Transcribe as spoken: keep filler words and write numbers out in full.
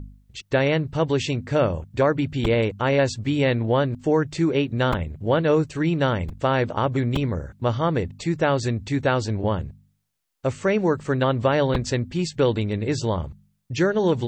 Diane Publishing Co., Derby P A, I S B N one four two eight nine one zero three nine five. Abu Nimer, Muhammad two thousand to two thousand one. A Framework for Nonviolence and Peacebuilding in Islam. Journal of